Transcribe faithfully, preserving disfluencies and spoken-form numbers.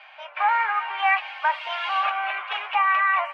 Dipeluknya masih mungkinkah